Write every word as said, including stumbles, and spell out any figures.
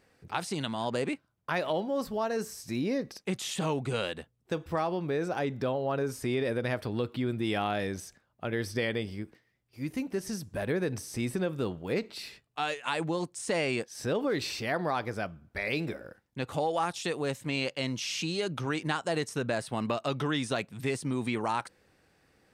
I've seen them all, baby. I almost want to see it. It's so good. The problem is I don't want to see it and then I have to look you in the eyes, understanding you. You think this is better than Season of the Witch? I, I will say... Silver Shamrock is a banger. Nicole watched it with me, and she agreed... Not that it's the best one, but agrees, like, this movie rocks.